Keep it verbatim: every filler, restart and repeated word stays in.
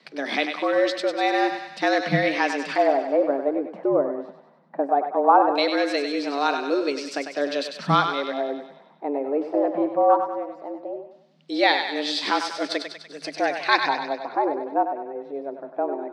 their headquarters to Atlanta, Tyler Perry has entire like, neighborhoods. They do tours. Because, like, a lot of the neighborhoods they use in a lot of movies, it's like they're just prop neighborhoods, and they lease them to people. Houses are just empty? Yeah, and there's just houses, or it's like, it's like they're like half-houses, like behind them, there's nothing, and they just use them for filming, like,